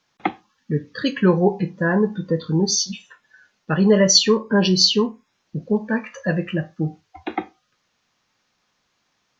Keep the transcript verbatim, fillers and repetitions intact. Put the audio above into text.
Le trichloroéthane peut être nocif par inhalation, ingestion ou contact avec la peau.